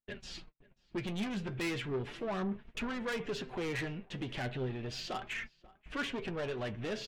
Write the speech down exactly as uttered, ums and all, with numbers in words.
We can use the Bayes rule form to rewrite this equation to be calculated as such. First, we can write it like this